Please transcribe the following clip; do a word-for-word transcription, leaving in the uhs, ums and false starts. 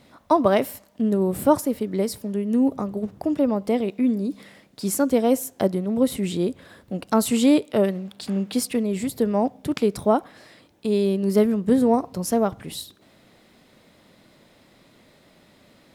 En bref, nos forces et faiblesses font de nous un groupe complémentaire et uni qui s'intéresse à de nombreux sujets. Donc un sujet euh, qui nous questionnait justement toutes les trois et nous avions besoin d'en savoir plus.